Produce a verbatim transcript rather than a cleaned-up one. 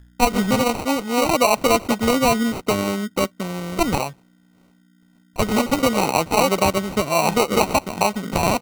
Also wo, wo, wo aber auch vielleicht die Gläser hinstellen, setzen. Genau. Also man könnte mal auch, also da das ist ja auch,